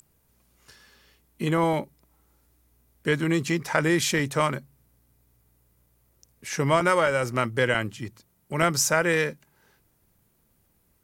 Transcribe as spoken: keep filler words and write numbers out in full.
اینو بدونید که این تله شیطانه. شما نباید از من برنجید. اونم سر